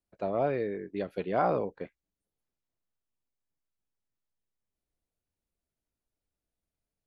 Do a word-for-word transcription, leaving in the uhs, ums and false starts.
¿Estaba de día feriado o qué?